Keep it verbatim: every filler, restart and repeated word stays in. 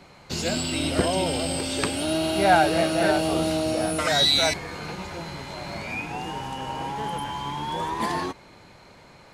Is that the R T one shit? Yeah, that, that's what, yeah, yeah, it's got